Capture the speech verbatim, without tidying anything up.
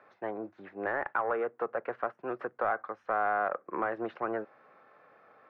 není divné, ale je to také fascinujúce to, ako sa moje zmýšľanie